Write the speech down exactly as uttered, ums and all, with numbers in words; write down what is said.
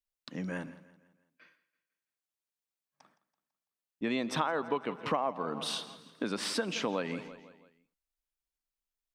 Amen. Yeah, the entire book of Proverbs is essentially